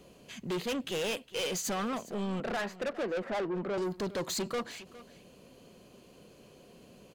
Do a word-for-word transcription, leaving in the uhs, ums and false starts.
Dicen que eh, son un rastro que deja algún producto tóxico.